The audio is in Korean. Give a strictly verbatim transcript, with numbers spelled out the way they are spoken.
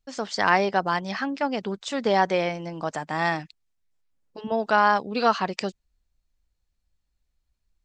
어쩔 수 없이 아이가 많이 환경에 노출돼야 되는 거잖아. 부모가 우리가 가르쳐